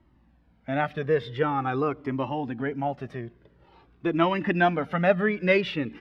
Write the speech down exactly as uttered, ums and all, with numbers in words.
And after this, John, I looked, and behold, a great multitude, that no one could number, from every nation